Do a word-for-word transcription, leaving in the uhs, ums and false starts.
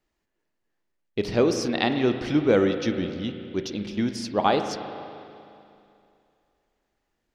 It hosts an annual Blueberry Jubilee, which includes rides